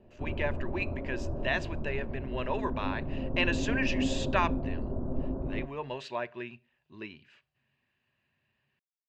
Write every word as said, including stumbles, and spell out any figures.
week after week because that's what they have been won over by. And as soon as you stop them, they will most likely leave.